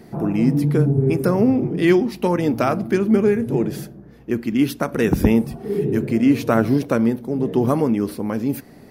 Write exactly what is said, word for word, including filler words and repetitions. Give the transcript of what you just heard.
política. Então, eu estou orientado pelos meus eleitores. Eu queria estar presente, eu queria estar justamente com o doutor Ramonilson, mas